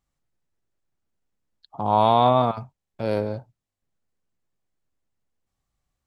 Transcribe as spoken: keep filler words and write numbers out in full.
อ๋อเออ